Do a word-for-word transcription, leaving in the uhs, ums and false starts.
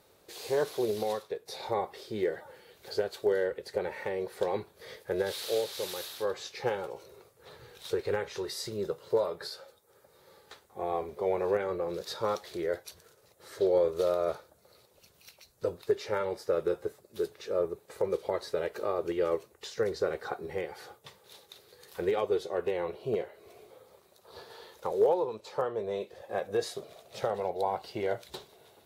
Carefully mark the top here, because that's where it's going to hang from, and that's also my first channel. So you can actually see the plugs um, going around on the top here for the the, the channels, the the, the, the, uh, the from the parts that I uh, the uh, strings that I cut in half, and the others are down here. Now all of them terminate at this terminal block here,